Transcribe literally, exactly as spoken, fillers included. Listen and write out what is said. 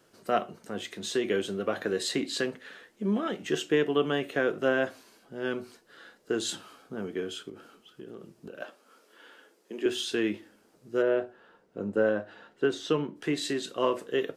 That, as you can see, goes in the back of this heatsink. You might just be able to make out there, um, there's, there we go, so, there. You can just see there and there, there's some pieces of, it